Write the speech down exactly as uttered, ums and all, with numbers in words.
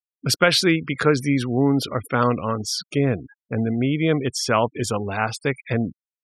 especially because these wounds are found on skin, and the medium itself is elastic and